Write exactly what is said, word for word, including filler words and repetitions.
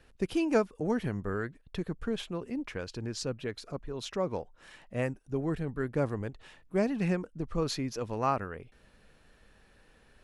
The King of Württemberg took a personal interest in his subjects' uphill struggle, and the Württemberg government granted him the proceeds of a lottery.